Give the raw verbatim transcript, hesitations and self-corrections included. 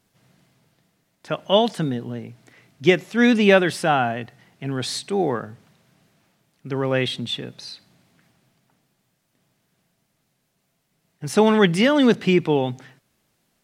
to ultimately get through the other side and restore the relationships. And so when we're dealing with people